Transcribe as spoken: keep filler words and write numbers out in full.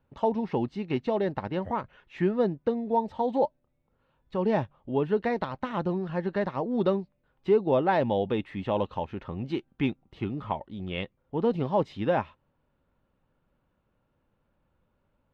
掏出手机给教练打电话，询问灯光操作。教练，我是该打大灯还是该打雾灯？结果赖某被取消了考试成绩，并停考一年。我都挺好奇的呀。